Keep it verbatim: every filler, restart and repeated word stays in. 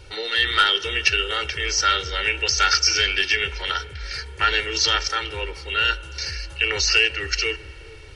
تمام این مردمی که دارن تو این سرزمین با سختی زندگی میکنن. من امروز رفتم داروخونه یه نسخه دکتر